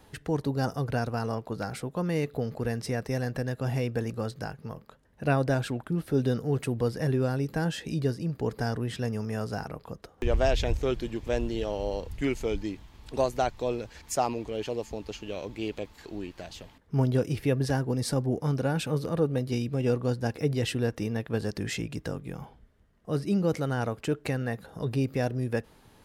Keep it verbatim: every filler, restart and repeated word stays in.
és portugál agrárvállalkozások, amelyek konkurenciát jelentenek a helybeli gazdáknak. Ráadásul külföldön olcsóbb az előállítás, így az importáró is lenyomja az árakat. A versenyt föl tudjuk venni a külföldi gazdákkal, számunkra is az a fontos, hogy a gépek újítása. Mondja ifjabb Zágoni Szabó András, az Arad megyei Magyar Gazdák Egyesületének vezetőségi tagja. Az ingatlanárak csökkennek, a gépjárművek